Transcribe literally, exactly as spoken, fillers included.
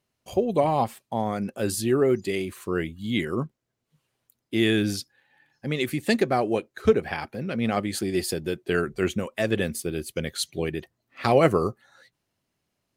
hold off on a zero day for a year is, I mean, if you think about what could have happened, I mean, obviously they said that there there's no evidence that it's been exploited. However,